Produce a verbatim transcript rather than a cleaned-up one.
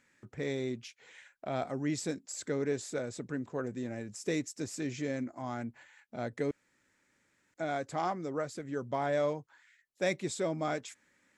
page, uh, a recent SCOTUS, uh, Supreme Court of the United States decision on uh, go. Uh, Tom, the rest of your bio. Thank you so much.